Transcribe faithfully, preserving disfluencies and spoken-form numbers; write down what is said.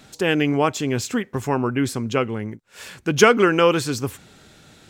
standing watching a street performer do some juggling. The juggler notices the